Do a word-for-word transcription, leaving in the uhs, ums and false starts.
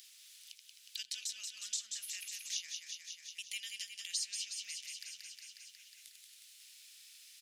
Tots els balcons són de ferro forjat i tenen decoració geomètrica.